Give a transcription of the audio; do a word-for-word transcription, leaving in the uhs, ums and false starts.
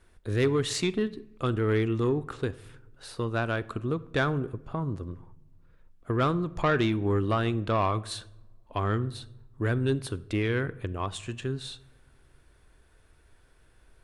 They were seated under a low cliff, so that I could look down upon them. Around the party were lying dogs, arms, remnants of deer and ostriches.